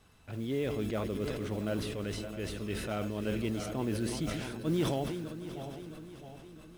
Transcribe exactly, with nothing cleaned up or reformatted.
Barnier regarde votre journal sur la situation des femmes en Afghanistan, mais aussi en Iran.